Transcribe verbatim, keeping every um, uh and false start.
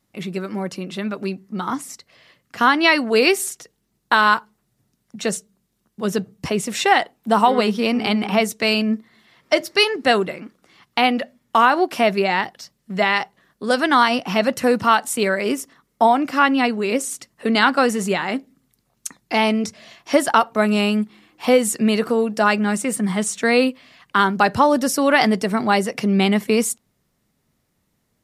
actually give it more attention, but we must. Kanye West uh, just was a piece of shit the whole mm-hmm. weekend and has been, it's been building. And I will caveat that Liv and I have a two-part series on Kanye West, who now goes as Ye, and his upbringing, his medical diagnosis and history, um, bipolar disorder and the different ways it can manifest.